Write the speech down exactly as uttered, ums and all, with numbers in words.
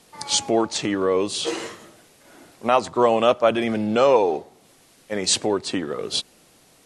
sports heroes. When I was growing up, I didn't even know any sports heroes.